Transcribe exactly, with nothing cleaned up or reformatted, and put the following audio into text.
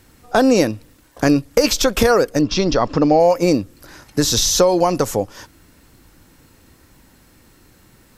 onion, and extra carrot and ginger. I put them all in. This is so wonderful.